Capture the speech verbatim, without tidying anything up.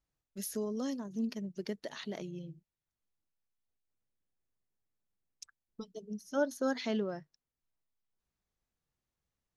بس والله العظيم كانت بجد احلى ايام. كنا بنصور صور حلوة.